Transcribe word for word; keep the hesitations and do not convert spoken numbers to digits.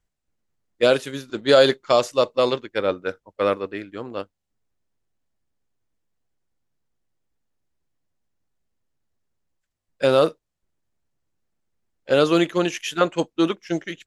Gerçi biz de bir aylık hasılatla alırdık herhalde. O kadar da değil diyorum da. En az en az on iki on üç kişiden topluyorduk çünkü iki